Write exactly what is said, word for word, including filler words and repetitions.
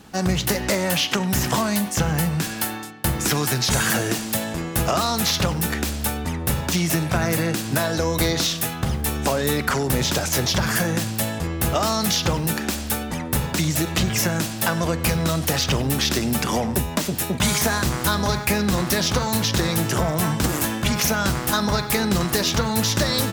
Er möchte erst uns Freund sein. So sind Stachel und Stunk. Die sind beide, na logisch, voll komisch. Das sind Stachel und Stunk. Diese Piekser am Rücken und der Stunk stinkt rum. Piekser am Rücken und der Stunk stinkt rum. Piekser am Rücken und der Stunk stinkt